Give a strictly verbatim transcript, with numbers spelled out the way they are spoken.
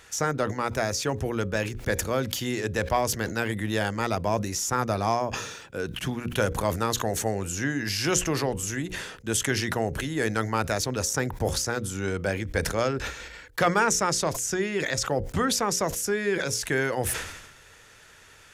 d'augmentation pour le baril de pétrole qui dépasse maintenant régulièrement la barre des cent dollars, euh, toute provenance confondue. Juste aujourd'hui, de ce que j'ai compris, il y a une augmentation de cinq pour cent du baril de pétrole. Comment s'en sortir? Est-ce qu'on peut s'en sortir? Est-ce qu'on...